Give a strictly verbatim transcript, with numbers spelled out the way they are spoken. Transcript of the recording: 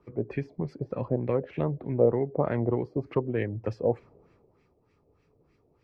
Analphabetismus ist auch in Deutschland und Europa ein großes Problem, das oft